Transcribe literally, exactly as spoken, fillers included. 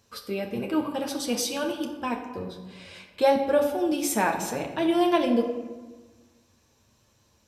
Usted ya tiene que buscar asociaciones y pactos que al profundizarse ayuden a la inducción